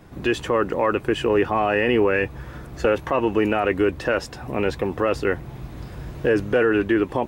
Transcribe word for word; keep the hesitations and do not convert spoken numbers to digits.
discharge artificially high anyway, so that's probably not a good test on this compressor. It's better to do the pump